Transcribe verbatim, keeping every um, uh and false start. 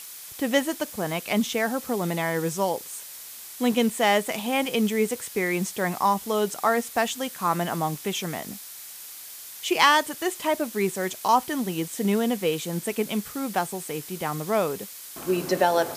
to visit the clinic and share her preliminary results. Lincoln says hand injuries experienced during offloads are especially common among fishermen. She adds that this type of research often leads to new innovations that can improve vessel safety down the road. We developed